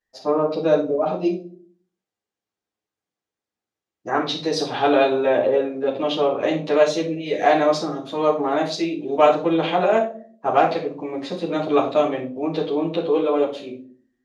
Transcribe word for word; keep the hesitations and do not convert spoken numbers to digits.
فانا كده لوحدي. يا عم مش انت لسه في الحلقة ال ال اتناشر، انت بقى سيبني انا مثلا هتفرج مع نفسي، وبعد كل حلقة هبعت لك الكوميكسات اللي انا طلعتها منه، وانت وانت تقول لي رايك فيه.